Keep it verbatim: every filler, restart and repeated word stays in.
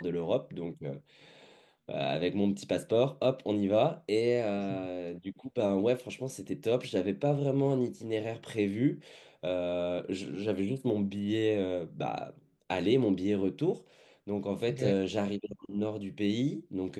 de l'Europe. Donc, euh, euh, avec mon petit passeport, hop, on y va. Et euh, du coup, ben ouais, franchement, c'était top. J'avais pas vraiment un itinéraire prévu. Euh, j- j'avais juste mon billet euh, bah, aller, mon billet retour. Donc, en fait, Ok. euh, j'arrivais au nord du pays. Donc,